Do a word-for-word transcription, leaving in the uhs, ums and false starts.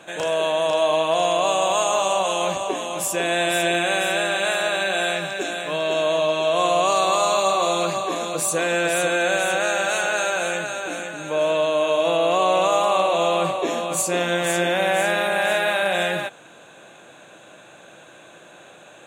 وای حسین وای حسین وای حسین